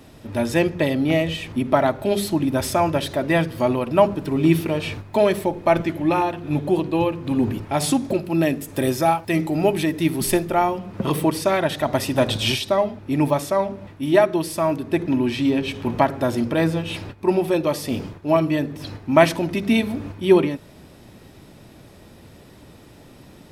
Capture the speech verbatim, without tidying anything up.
desempenhos e para a consolidação das cadeias de valor não petrolíferas, com enfoque particular no corredor do Lubito. A subcomponente três A tem como objetivo central reforçar as capacidades de gestão, inovação e adoção de tecnologias por parte das empresas, promovendo assim um ambiente mais competitivo e orientado.